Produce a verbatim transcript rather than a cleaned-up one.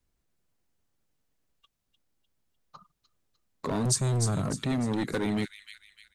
कौन सी मराठी मूवी का रीमेक?